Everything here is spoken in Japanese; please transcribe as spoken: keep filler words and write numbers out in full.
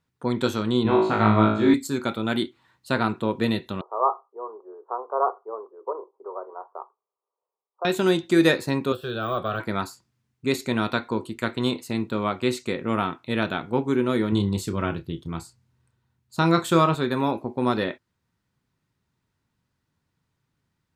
ポイント賞にいのサガンはじゅうい通過となり、サガンとベネットの差はよんじゅうさんからよんじゅうごに広がりました。最初のいっ球で先頭集団はばらけます。ゲシュケのアタックをきっかけに先頭はゲシュケ、ロラン、エラダ、ゴグルのよにんに絞られていきます。山岳賞争いでもここまで